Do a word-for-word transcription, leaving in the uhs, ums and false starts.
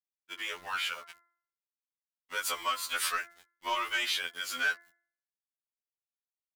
to be in worship. It's a much different motivation, isn't it?